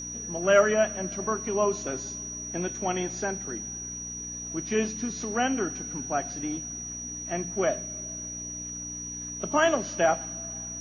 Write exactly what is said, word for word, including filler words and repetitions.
malaria, and tuberculosis in the twentieth century, which is to surrender to complexity and quit. The final step